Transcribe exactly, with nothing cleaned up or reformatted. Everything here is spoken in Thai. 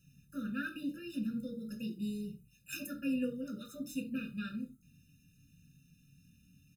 ก่อนหน้านี้ก็เห็นทำตัวปกติดีใครจะไปรู้หรอว่าเขาคิดแบบนั้น